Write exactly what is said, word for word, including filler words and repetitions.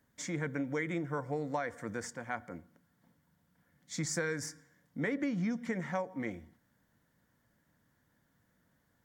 She had been waiting her whole life for this to happen. She says, maybe you can help me.